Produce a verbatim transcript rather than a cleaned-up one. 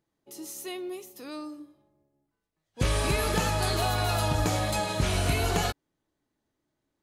to see me through. You got the love.